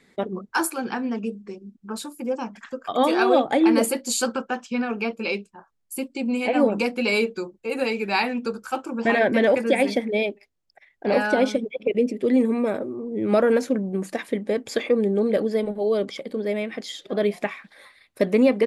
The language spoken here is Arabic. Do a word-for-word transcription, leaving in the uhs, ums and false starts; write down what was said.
اصلا امنه جدا، بشوف فيديوهات على التيك توك كتير اه، قوي. انا ايوه. سبت الشنطه بتاعتي هنا ورجعت لقيتها، سبت ابني هنا ايوه، ورجعت لقيته. ايه ده يا جدعان، انتوا بتخاطروا ما بالحاجات انا ما بتاعتكم انا كده اختي ازاي؟ عايشه هناك. انا اختي عايشه آه. هناك يا بنتي، بتقولي ان هم مره نسوا المفتاح في الباب، صحيوا من النوم لقوه زي ما هو بشقتهم زي ما هي، محدش قدر يفتحها. فالدنيا بجد